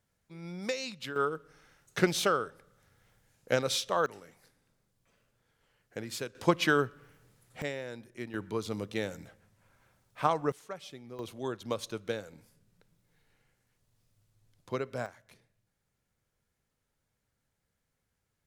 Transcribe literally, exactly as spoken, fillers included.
major concern and a startling. And he said, put your hand in your bosom again. How refreshing those words must have been. Put it back.